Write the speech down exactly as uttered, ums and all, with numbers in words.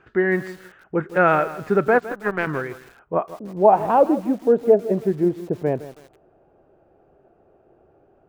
experience with, uh, to the best of your memory. Well, how did you first get introduced to fantasy?